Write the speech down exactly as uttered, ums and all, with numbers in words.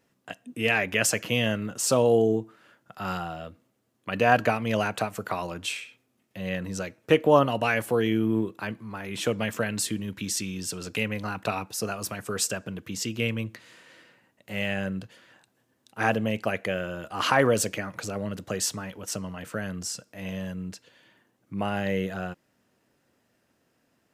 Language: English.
Yeah, I guess I can. So, uh, my dad got me a laptop for college, and he's like, pick one, I'll buy it for you. I my showed my friends who knew P Cs. It was a gaming laptop, so that was my first step into P C gaming. And I had to make like a, a high-res account because I wanted to play Smite with some of my friends. And my... Uh,